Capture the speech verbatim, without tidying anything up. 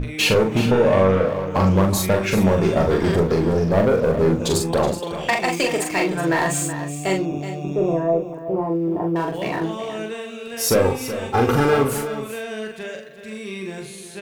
show people are on one spectrum or the other. Either they really love it or they just don't. I, I think it's kind of a mess, and, and you know, and I'm not a fan. So I'm kind of